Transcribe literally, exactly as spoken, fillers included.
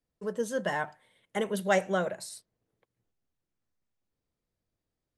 what this is about, and it was White Lotus.